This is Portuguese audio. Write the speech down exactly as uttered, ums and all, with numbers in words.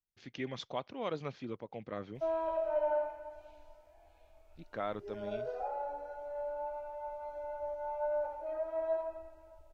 Fiquei umas quatro horas na fila pra comprar, viu? E caro também.